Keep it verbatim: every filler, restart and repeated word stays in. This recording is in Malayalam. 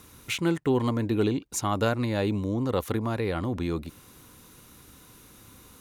പ്രൊഫഷണൽ ടൂർണമെന്റുകളിൽ സാധാരണയായി മൂന്ന് റഫറിമാരെയാണ് ഉപയോഗി